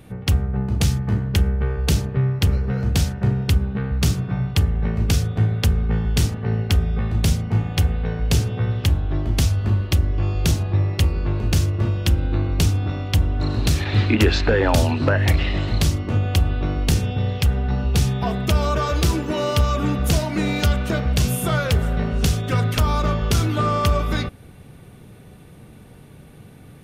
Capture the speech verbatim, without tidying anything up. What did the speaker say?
You just stay on back. I thought I knew one who told me I kept it safe. Got caught up in love.